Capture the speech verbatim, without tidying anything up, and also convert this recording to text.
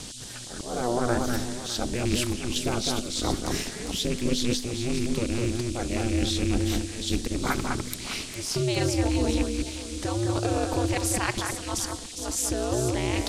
Ora, ora, sappiamo che sta sei che si sta monitorando trabalhando esse trabalho. Isso mesmo, Rui. Então, uh, conversar aqui com a nossa população, né,